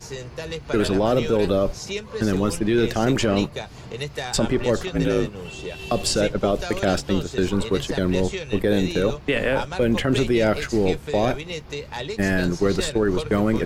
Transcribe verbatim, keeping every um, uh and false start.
There was a lot of build-up, and then once they do the time jump, some people are kind of upset about the casting decisions, which again we'll, we'll get into. Yeah, yeah. But in terms of the actual plot and where the story was going,